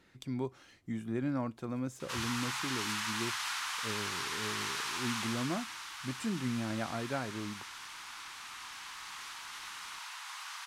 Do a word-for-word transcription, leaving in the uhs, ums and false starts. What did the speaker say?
Kim bu yüzlerin ortalaması alınmasıyla ilgili e, e, uygulama bütün dünyaya ayrı ayrı uygulama.